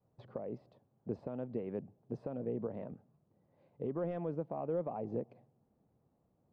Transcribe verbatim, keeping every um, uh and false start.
Christ, the son of David, the son of Abraham. Abraham was the father of Isaac,